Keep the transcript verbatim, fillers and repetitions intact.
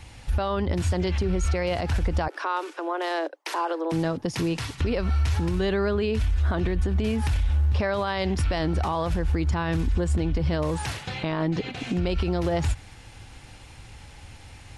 phone and send it to hysteria at crooked dot com. I want to add a little note this week. We have literally hundreds of these. Caroline spends all of her free time listening to Hills and making a list